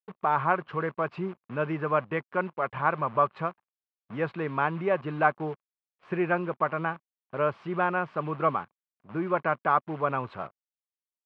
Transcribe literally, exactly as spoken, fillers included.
पहाड छोडेपछि नदी जब डेक्कन पठारमा बग्छ, यसले मान्डिया जिल्लाको श्रीरङ्गपटना र सिवाना समुद्रमा दुईवटा टापु बनाउँछ।